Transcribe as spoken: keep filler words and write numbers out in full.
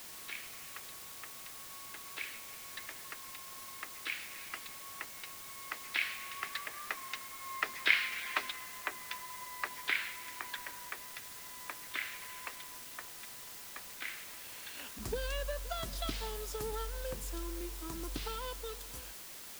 Baby, put your arms around me, tell me I'm a problem.